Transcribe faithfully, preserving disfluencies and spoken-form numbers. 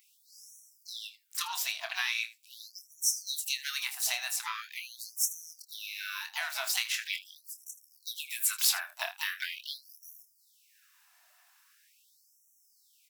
So we'll see. I mean, I didn't really get to say this about uh, Arizona State should be. It's absurd that they're not.